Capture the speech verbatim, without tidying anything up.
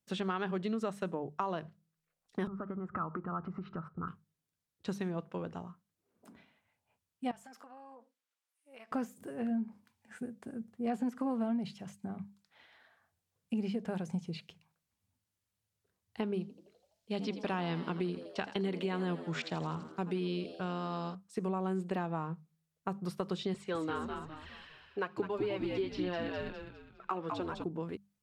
cože máme hodinu za sebou, ale ja som sa ťa dneska opýtala, či si šťastná. Čo si mi odpovedala? Já jsem s Kubou jako, já jsem s Kubou velmi šťastná. I když je to hrozně těžký. Emi, ja ti prajem, aby ťa energia neopúšťala, aby uh, si bola len zdravá a dostatočne silná. Na Kubovi je vidieť, že... Alebo čo na Kubovi?